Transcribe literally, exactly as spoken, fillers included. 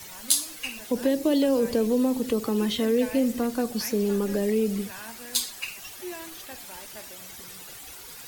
Upepo leo utavuma kutoka mashariki mpaka kusini magharibi.